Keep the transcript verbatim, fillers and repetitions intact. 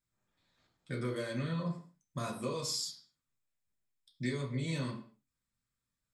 Le toca de nuevo. Más dos. Dios mío.